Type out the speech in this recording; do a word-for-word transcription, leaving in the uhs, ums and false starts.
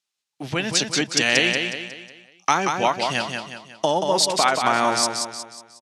When it's when a good it's a good day, day I walk, walk him almost five miles